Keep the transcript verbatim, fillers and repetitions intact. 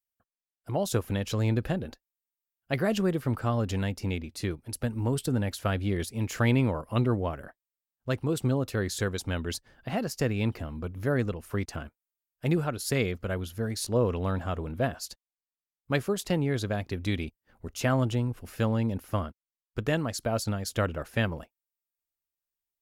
I'm also financially independent. I graduated from college in nineteen eighty-two and spent most of the next five years in training or underwater. Like most military service members, I had a steady income but very little free time. I knew how to save, but I was very slow to learn how to invest. My first ten years of active duty were challenging, fulfilling, and fun, but then my spouse and I started our family.